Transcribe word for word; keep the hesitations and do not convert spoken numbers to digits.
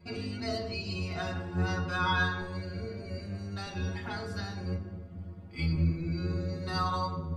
الذي أذهب عنا الحزن إن رب